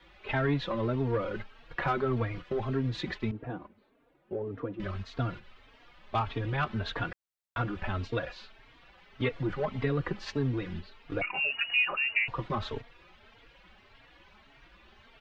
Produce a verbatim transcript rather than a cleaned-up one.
carries on a level road a cargo weighing four hundred sixteen pounds, more than twenty-nine stone, but in a mountainous country, one hundred pounds less. Yet with what delicate slim limbs, without a of muscle.